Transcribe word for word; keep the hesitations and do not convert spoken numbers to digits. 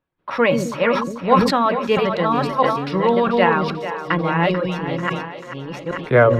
Chris, what are dividends and drawdowns and annuities? Yeah,